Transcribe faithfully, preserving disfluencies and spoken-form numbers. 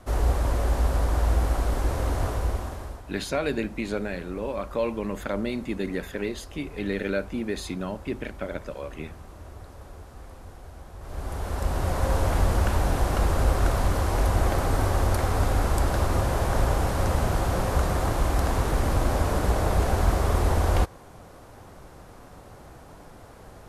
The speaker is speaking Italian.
Le sale del Pisanello accolgono frammenti degli affreschi e le relative sinopie preparatorie.